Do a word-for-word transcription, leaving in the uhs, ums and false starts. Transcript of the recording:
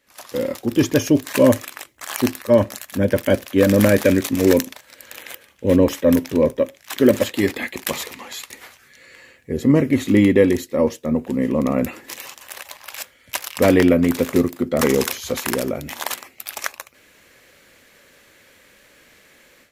kutistesukkaa, sukkaa, näitä pätkiä. No näitä nyt mulla on, on ostanut tuolta, kylläpäs kiiltääkin paskamaisesti. Esimerkiksi Lidlistä ostanut, kun niillä on aina välillä niitä tyrkkytarjouksissa siellä. Niin